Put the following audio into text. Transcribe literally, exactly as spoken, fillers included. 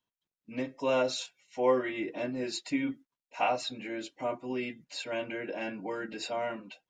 Nicolas Fourie and his two passengers promptly surrendered and were disarmed.